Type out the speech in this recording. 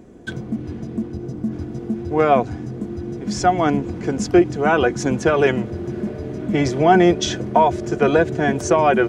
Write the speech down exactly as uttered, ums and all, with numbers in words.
Well, if someone can speak to Alex and tell him he's one inch off to the left-hand side of